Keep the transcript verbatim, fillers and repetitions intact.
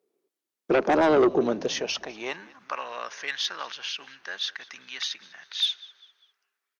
Prepara la documentació escaient per a la defensa dels assumptes que tingui assignats.